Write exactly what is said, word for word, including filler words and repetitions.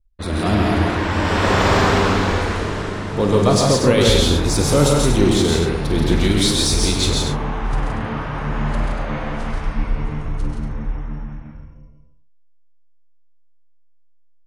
Volvo Bus Corporation is the first producer to introduce this feature.